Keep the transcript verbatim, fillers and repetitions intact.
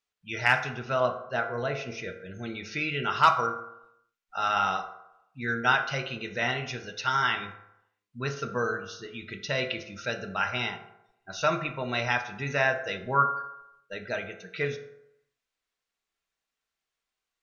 you have to develop that relationship. And when you feed in a hopper, uh, you're not taking advantage of the time with the birds that you could take if you fed them by hand. Now, some people may have to do that. They work. They've got to get their kids